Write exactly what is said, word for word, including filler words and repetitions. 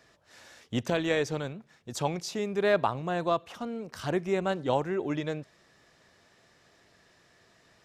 이탈리아에서는 정치인들의 막말과 편 가르기에만 열을 올리는